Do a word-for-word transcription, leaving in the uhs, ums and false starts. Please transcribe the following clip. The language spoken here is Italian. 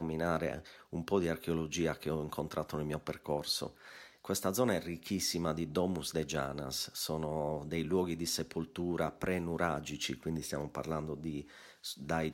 nominare un po' di archeologia che ho incontrato nel mio percorso. Questa zona è ricchissima di domus de Janas, sono dei luoghi di sepoltura pre-nuragici, quindi stiamo parlando di dai